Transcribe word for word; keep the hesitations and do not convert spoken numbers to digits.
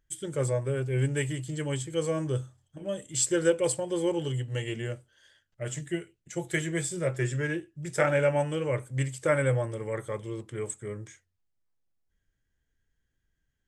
Üstün kazandı. Evet, evindeki ikinci maçı kazandı. Ama işleri deplasmanda zor olur gibime geliyor. Ya çünkü çok tecrübesizler. Tecrübeli bir tane elemanları var. Bir iki tane elemanları var kadroda playoff görmüş.